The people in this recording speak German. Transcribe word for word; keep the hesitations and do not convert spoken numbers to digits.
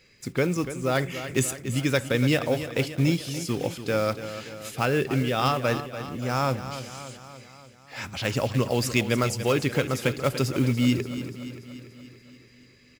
zu können sozusagen, ist, wie gesagt, bei mir auch echt nicht so oft der Fall im Jahr, weil, ja, ja wahrscheinlich auch nur Ausreden. Wenn man es wollte, könnte man es vielleicht öfters irgendwie